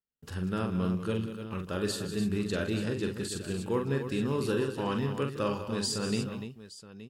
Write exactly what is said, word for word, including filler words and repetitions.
धरना मंगल अड़तालीसवें दिन भी जारी है, जबकि सुप्रीम कोर्ट ने तीनों ज़रूरी क़वानीन पर तवक़्क़ुफ़-ए-सानी